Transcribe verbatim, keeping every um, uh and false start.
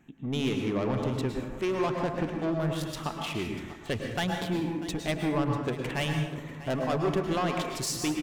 near you. I wanted to feel like I could almost touch you. So thank you to everyone that came. Um, I would have liked to speak